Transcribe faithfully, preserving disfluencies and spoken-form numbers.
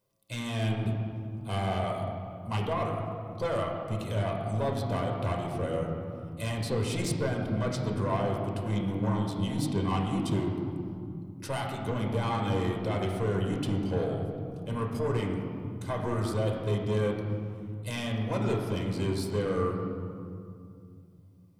And uh, my daughter, Clara, uh, loves Dottie Freyer. And so she spent much of the drive between New Orleans and Houston on YouTube, tracking, going down a Dottie Freyer YouTube hole and reporting covers that they did. And one of the things is their